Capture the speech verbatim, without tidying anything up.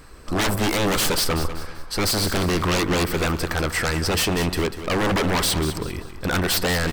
love the English system, so this is going to be a great way for them to kind of transition into it a little bit more smoothly and understand